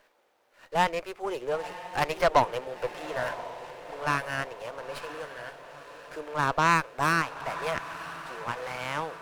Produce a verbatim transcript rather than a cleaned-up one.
และอันนี้พี่พูดอีกเรื่องอันนี้จะบอกในมุมเป็นพี่นะมึงลางานอย่างเงี้ยมันไม่ใช่เรื่องนะคือมึงลาบ้างได้แต่เนี้ยกี่วันแล้ว